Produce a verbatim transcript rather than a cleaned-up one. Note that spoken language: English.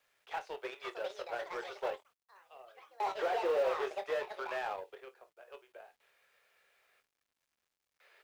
Castlevania does sometimes, where it's just like, uh, Dracula is dead for now, but he'll come back. He'll be back.